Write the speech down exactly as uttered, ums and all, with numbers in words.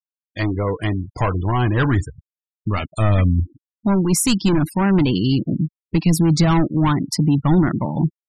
and go and party line everything. Right. Um, well, we seek uniformity because we don't want to be vulnerable.